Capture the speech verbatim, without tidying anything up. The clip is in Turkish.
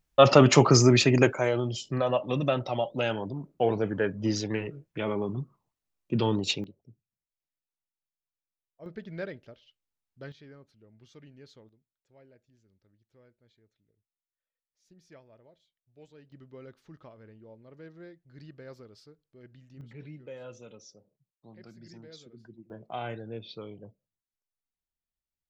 Bunlar tabii çok hızlı bir şekilde kayanın üstünden atladı. Ben tam atlayamadım. Orada bir de dizimi yaraladım. Bir de onun için gittim. Abi peki ne renkler? Ben şeyden hatırlıyorum. Bu soruyu niye sordum? Twilight'i izledim tabii ki. Twilight'ten şey hatırlıyorum. Simsiyahlar var. Boz ayı gibi böyle full kahverengi olanlar ve, ve gri beyaz arası. Böyle bildiğimiz Gri beyaz arası. Onda hepsi bizim gri beyaz arası. Gri beyaz. Aynen hepsi öyle.